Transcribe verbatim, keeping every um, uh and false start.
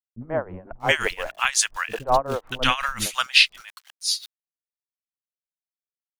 Marian Eisenbrand, the daughter of Flemish immigrants.